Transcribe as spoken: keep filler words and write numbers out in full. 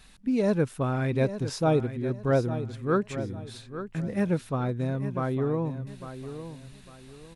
Be edified at the sight of your brethren's virtues, and edify them by your own.